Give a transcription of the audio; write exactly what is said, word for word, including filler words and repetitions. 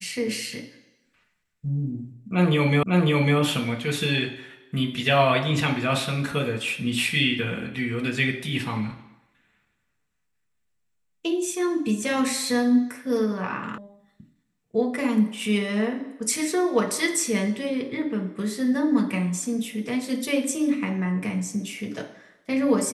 试试。嗯，那你有没有那你有没有什么就是你比较印象比较深刻的去你去的旅游的这个地方呢？印象比较深刻啊，我感觉，其实我之前对日本不是那么感兴趣，但是最近还蛮感兴趣的。但是我现